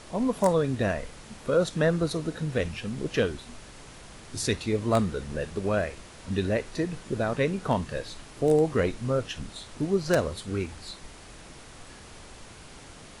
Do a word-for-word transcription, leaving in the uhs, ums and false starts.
On the following day, the first members of the convention were chosen. The City of London led the way, and elected, without any contest, four great merchants, who were zealous Whigs.